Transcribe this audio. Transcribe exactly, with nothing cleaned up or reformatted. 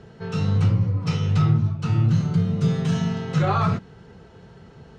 God.